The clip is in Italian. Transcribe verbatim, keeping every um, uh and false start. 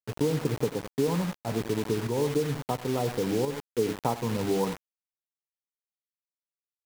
Frequente interpretazione, ha ricevuto il Golden Satellite Award e il Saturn Award.